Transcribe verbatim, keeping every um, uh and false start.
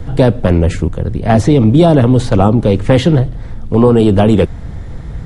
Cap पहनना शुरू कर दी। ऐसे अंबिया अलैहिमुस्सलाम का एक फैशन है, उन्होंने ये दाढ़ी रख